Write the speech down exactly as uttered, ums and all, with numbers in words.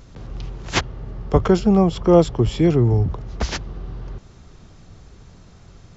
покажи нам сказку серый волк